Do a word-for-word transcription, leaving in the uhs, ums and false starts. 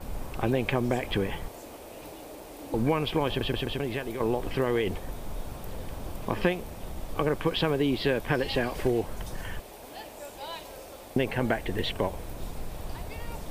and then come back to it. But one slice of haven't exactly got a lot to throw in. I think I'm going to put some of these uh, pellets out for, and then come back to this spot.